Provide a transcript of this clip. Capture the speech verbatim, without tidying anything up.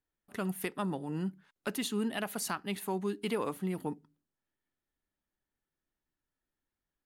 klokken fem om morgenen, og desuden er der forsamlingsforbud i det offentlige rum.